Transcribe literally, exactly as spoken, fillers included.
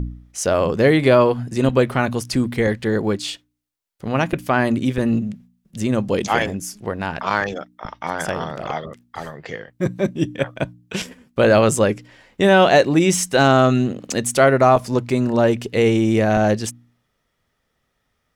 So there you go, Xenoblade Chronicles two character, which from what I could find, even Xenoblade fans I, were not I I I, I, I don't I don't care. Yeah. But I was like, you know, at least um, it started off looking like a uh, just